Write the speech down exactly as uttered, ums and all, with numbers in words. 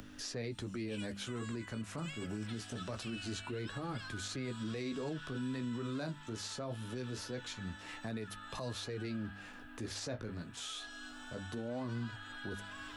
Say to be inexorably confronted with Mister Butteridge's great heart, to see it laid open in relentless self-vivisection and its pulsating disciplinance, adorned with